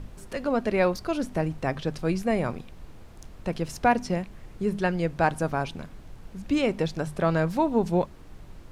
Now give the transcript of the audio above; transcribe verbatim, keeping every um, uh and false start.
Z tego materiału skorzystali także Twoi znajomi. Takie wsparcie jest dla mnie bardzo ważne. Wbijaj też na stronę w w w